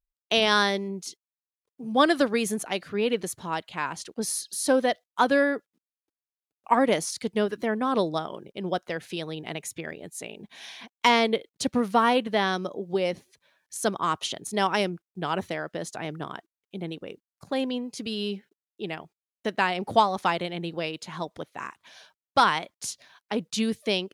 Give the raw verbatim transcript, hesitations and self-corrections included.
And one of the reasons I created this podcast was so that other artists could know that they're not alone in what they're feeling and experiencing, and to provide them with some options. Now, I am not a therapist. I am not in any way claiming to be, you know, that I am qualified in any way to help with that. But I do think